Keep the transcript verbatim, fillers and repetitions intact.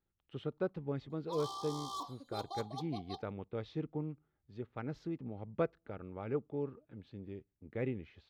ژُسَتتھ وٲنٛسہِ منٛز ٲس تٔمۍ سٕنٛز کارکردگی ییٖژاہ مُتٲثر کُن زِ فنس سۭتۍ محبت کرن والٮ۪و کوٚر أمۍ سٕنٛدِ گرِ نشست۔